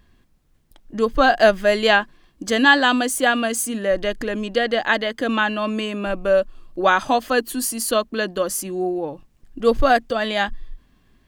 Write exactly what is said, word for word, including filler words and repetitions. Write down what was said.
Ɖoƒe evelia dze na ame sia ame si le ɖeklemiɖeɖe aɖeke manɔmee me be wòaxɔ fetu si sɔ kple dɔ si wòwɔ. Ɖoƒe etɔ̃lia